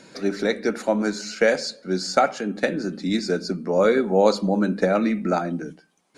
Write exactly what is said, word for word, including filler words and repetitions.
reflected from his chest with such intensity that the boy was momentarily blinded.